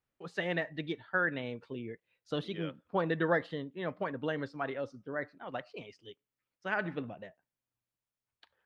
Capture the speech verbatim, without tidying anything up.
saying that to get her name cleared, so she yeah. can point in the direction, you know, point the blame in somebody else's direction. I was like, she ain't slick. So how do you feel about that?